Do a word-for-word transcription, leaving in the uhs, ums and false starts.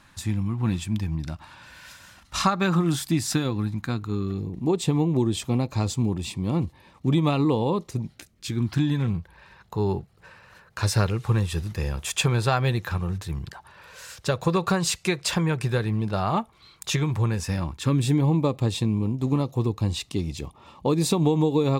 이름을 보내주시면 됩니다. 팝에 흐를 수도 있어요. 그러니까 그 뭐 제목 모르시거나 가수 모르시면 우리말로 드, 지금 들리는 그 가사를 보내주셔도 돼요. 추첨해서 아메리카노를 드립니다. 자, 고독한 식객 참여 기다립니다. 지금 보내세요. 점심에 혼밥하시는 분 누구나 고독한 식객이죠. 어디서 뭐 먹어야